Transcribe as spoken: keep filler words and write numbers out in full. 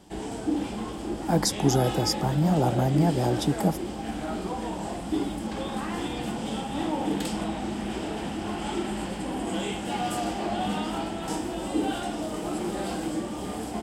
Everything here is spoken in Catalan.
Ha exposat a Espanya, Alemanya, Bèlgica,